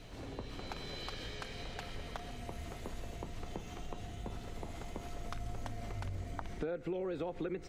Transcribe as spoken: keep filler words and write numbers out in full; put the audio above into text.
Third floor is off limits.